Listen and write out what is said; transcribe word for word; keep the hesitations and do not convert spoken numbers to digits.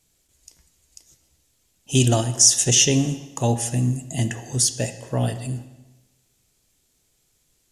He likes fishing, golfing and horseback riding.